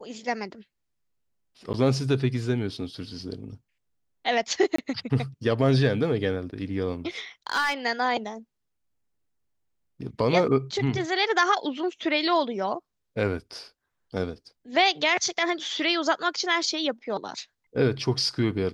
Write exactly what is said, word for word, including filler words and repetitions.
İzlemedim. O zaman siz de pek izlemiyorsunuz Türk dizilerini. Evet. Yabancı yani değil mi genelde ilgi alanınız? Aynen aynen. Ya Bana Ya ö- Türk Hı, dizileri daha uzun süreli oluyor evet. Evet. ve gerçekten hani süreyi uzatmak için her şeyi yapıyorlar. Evet çok sıkıyor bir